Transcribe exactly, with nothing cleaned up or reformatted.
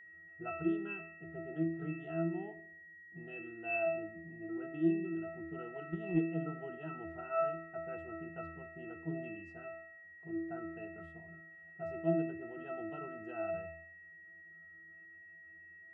La prima è perché noi crediamo nel, nel, nel well-being, nella cultura del well-being, e lo vogliamo fare attraverso un'attività sportiva condivisa con tante persone. La seconda è perché vogliamo valorizzare